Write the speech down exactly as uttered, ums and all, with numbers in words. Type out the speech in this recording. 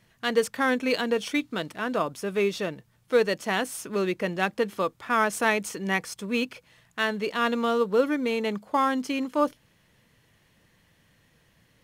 and is currently under treatment and observation. Further tests will be conducted for parasites next week, and the animal will remain in quarantine for